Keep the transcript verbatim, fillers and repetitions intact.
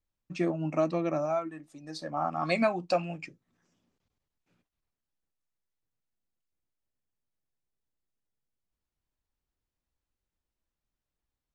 un rato agradable el fin de semana. A mí me gusta mucho.